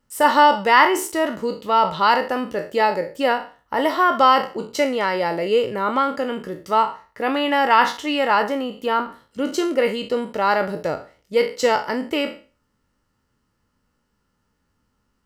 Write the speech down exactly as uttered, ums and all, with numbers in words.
सः ब्यारिस्टर् भूत्वा भारतं प्रत्यागत्य अलाहाबाद् उच्चन्यायालये नामाङ्कनं कृत्वा क्रमेण राष्ट्रियराजनीत्यां रुचिं ग्रहीतुं प्रारभत, यच्च अन्ते